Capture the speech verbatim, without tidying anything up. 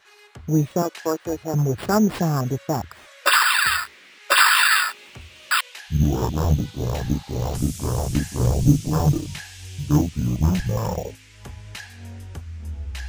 We shall torture him with some sound effects. You are grounded, grounded, grounded, grounded, grounded, grounded. Go to your room now.